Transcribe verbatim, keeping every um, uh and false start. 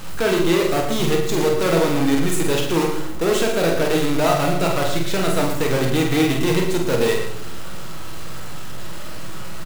ಮಕ್ಕಳಿಗೆ ಅತಿ ಹೆಚ್ಚು ಒತ್ತಡವನ್ನು ನಿರ್ಮಿಸಿದಷ್ಟು ಪೋಷಕರ ಕಡೆಯಿಂದ ಅಂತಹ ಶಿಕ್ಷಣ ಸಂಸ್ಥೆಗಳಿಗೆ ಬೇಡಿಕೆ ಹೆಚ್ಚುತ್ತದೆ.